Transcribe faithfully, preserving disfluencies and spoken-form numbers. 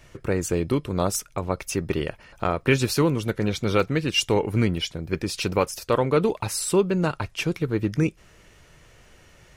произойдут у нас в октябре. Прежде всего, нужно, конечно же, отметить, что в нынешнем две тысячи двадцать втором году особенно отчетливо видны